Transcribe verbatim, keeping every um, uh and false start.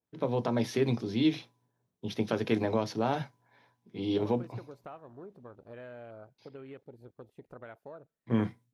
Pra voltar mais cedo, inclusive. A gente tem que fazer aquele negócio lá. E eu vou... Uma coisa que eu gostava muito, mano, era quando eu ia, por exemplo, quando eu tinha que trabalhar fora. Hum.